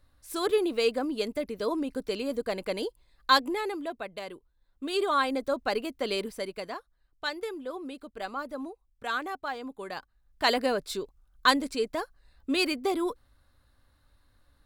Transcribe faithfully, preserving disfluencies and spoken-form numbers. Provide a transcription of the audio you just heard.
సూర్యుని వేగం ఎంతటిదో మీకు తెలియదు కనుకనే అజ్ఞానంలో పడ్డారు మీరు ఆయనతో పరుగెత్తలేరు సరికదా పందెంలో మీకు ప్రమాదమూ ప్రాణాపాయమూ కూడా కలగవచ్చు అందుచేత మీరిద్దరూ.